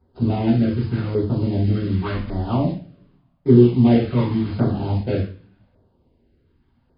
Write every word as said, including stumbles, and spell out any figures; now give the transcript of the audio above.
not necessarily something I'm doing right now. It might help you some aspect